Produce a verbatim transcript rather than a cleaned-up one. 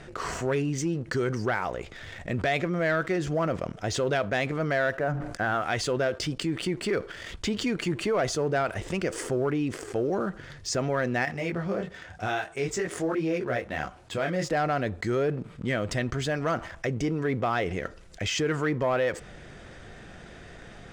crazy good rally, and Bank of America is one of them. I sold out Bank of America. Uh, I sold out T Q Q Q. T Q Q Q I sold out, I think, at forty-four, somewhere in that neighborhood. Uh, it's at forty-eight right now. So I missed out on a good, you know, ten percent run. I didn't rebuy it here. I should have rebought it.